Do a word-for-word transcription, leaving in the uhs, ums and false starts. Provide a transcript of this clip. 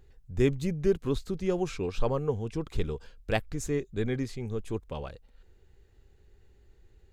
দেবজিতদের প্রস্তুতি অবশ্য সামান্য হোঁচট খেল প্র্যাকটিসে রেনেডি সিংহ চোট পাওয়ায়